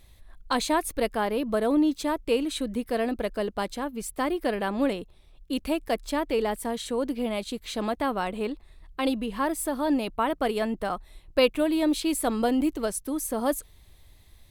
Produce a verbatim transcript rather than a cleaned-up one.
अशाच प्रकारे बरौनीच्या तेलशुद्धीकरण प्रकल्पाच्या विस्तारीकरणामुळे इथे कच्च्या तेलाचा शोध घेण्याची क्षमता वाढेल आणि बिहारसह नेपाळपर्यंत पेट्रोलियमशी संबंधित वस्तू सहज